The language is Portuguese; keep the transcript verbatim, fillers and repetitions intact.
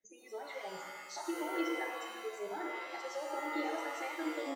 Tem visões diferentes. Só que com esse trabalho de semana, as pessoas falam que elas acertam e todo